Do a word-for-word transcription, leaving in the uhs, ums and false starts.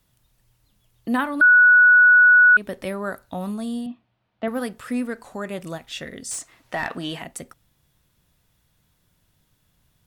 not only, but there were only, there were like pre-recorded lectures that we had to